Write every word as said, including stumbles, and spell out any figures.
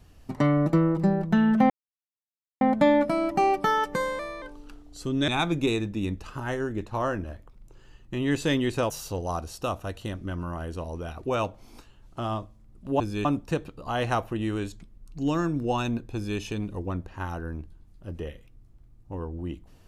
So now navigated the entire guitar neck. And you're saying to yourself, it's a lot of stuff. I can't memorize all that. Well, uh, one tip I have for you is learn one position or one pattern a day or a week.